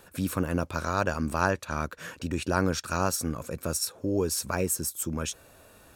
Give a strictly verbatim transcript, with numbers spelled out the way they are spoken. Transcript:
wie von einer Parade am Wahltag, die durch lange Straßen auf etwas Hohes, Weißes zumarschiert.